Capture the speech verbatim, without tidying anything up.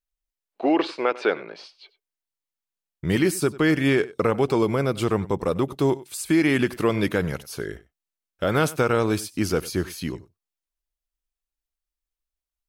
Курс на ценность. Мелисса Перри работала менеджером по продукту в сфере электронной коммерции. Она старалась изо всех сил.